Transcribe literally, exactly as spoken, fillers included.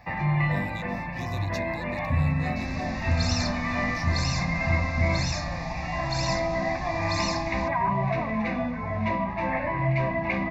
Yani yıllar içinde betonarme